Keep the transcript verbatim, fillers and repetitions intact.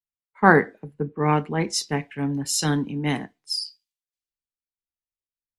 part of the broad light spectrum the Sun emits.